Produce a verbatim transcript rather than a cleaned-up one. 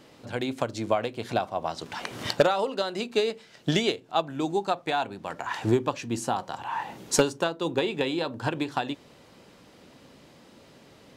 धड़ी फर्जीवाड़े के खिलाफ आवाज उठाई। राहुल गांधी के लिए अब लोगों का प्यार भी बढ़ रहा है, विपक्ष भी साथ आ रहा है। सजता तो गई गई, अब घर भी खाली